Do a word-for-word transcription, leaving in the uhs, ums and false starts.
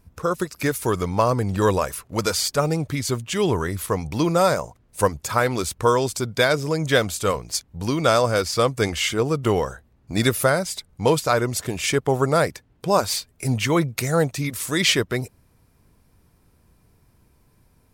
Perfect gift for the mom in your life with a stunning piece of jewelry from Blue Nile. From timeless pearls to dazzling gemstones, Blue Nile has something she'll adore. Need it fast? Most items can ship overnight. Plus, enjoy guaranteed free shipping